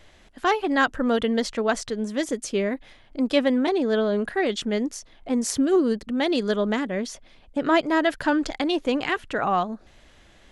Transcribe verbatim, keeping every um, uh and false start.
If I had not promoted Mister Weston's visits here, and given many little encouragements, and smoothed many little matters, it might not have come to anything after all."